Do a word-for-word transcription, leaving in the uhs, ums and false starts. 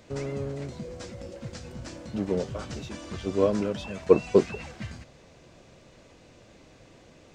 Hmm, juga nggak pakai sih, maksud gua ambil harusnya full full